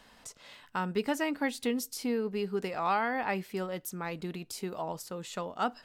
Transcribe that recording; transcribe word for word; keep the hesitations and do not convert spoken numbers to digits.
Um, because I encourage students to be who they are, I feel it's my duty to also show up